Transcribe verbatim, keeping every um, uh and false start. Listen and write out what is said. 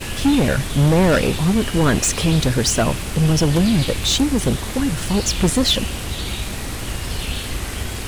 Here, Mary all at once came to herself and was aware that she was in quite a false position.